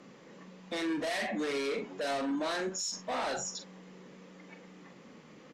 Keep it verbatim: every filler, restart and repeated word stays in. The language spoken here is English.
In that way the months passed.